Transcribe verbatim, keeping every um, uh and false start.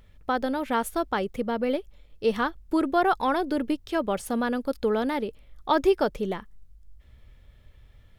ଉତ୍ପାଦନ ହ୍ରାସ ପାଇଥିବା ବେଳେ ଏହା ପୂର୍ବର ଅଣଦୁର୍ଭିକ୍ଷ ବର୍ଷମାନଙ୍କ ତୁଳନାରେ ଅଧିକ ଥିଲା ।